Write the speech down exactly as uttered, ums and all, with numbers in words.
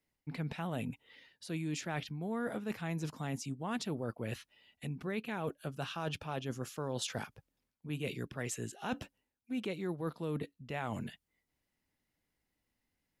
and compelling, so you attract more of the kinds of clients you want to work with and break out of the hodgepodge of referrals trap. We get your prices up, we get your workload down.